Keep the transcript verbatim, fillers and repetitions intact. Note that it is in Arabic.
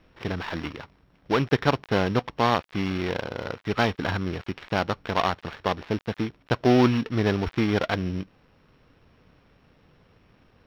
أمثلة محلية. وأنت ذكرت نقطة في في غاية الأهمية في كتابك قراءات في الخطاب الفلسفي، تقول من المثير أن